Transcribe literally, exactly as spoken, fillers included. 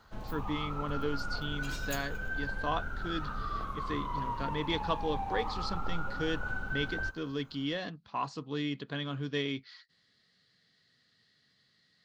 for being one of those teams that you thought could, if they, you know, got maybe a couple of breaks or something, could make it to the Liguilla and possibly, depending on who they